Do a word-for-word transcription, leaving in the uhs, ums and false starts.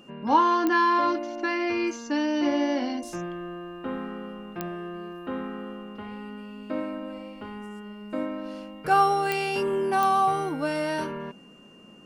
worn out faces. Going nowhere.